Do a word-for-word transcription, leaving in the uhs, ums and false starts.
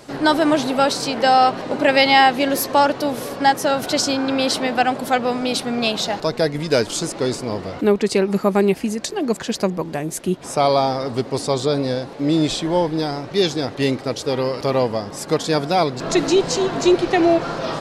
Nowe możliwości do uprawiania wielu sportów, na co wcześniej nie mieliśmy warunków albo mieliśmy mniejsze. Tak jak widać, wszystko jest nowe. Nauczyciel wychowania fizycznego Krzysztof Bogdański. Sala, wyposażenie, mini siłownia, bieżnia piękna, czterotorowa, skocznia w dal. Czy dzieci dzięki temu